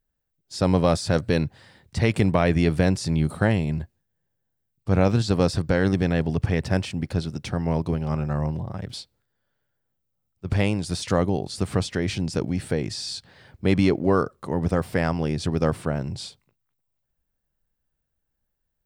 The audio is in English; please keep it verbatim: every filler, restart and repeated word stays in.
Some of us have been taken by the events in Ukraine, but others of us have barely been able to pay attention because of the turmoil going on in our own lives. The pains, the struggles, the frustrations that we face, maybe at work or with our families or with our friends.